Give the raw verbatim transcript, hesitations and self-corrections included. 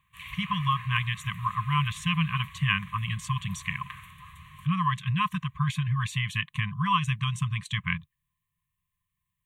People loved magnets that were around a seven out of ten on the insulting scale. In other words, enough that the person who receives it can realize they've done something stupid,